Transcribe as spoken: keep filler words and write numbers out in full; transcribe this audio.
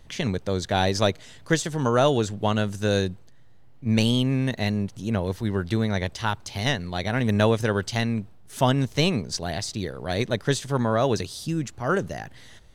with those guys. Like Christopher Morel was one of the main, and you know, if we were doing like a top ten, like I don't even know if there were ten fun things last year, right? Like Christopher Morel was a huge part of that.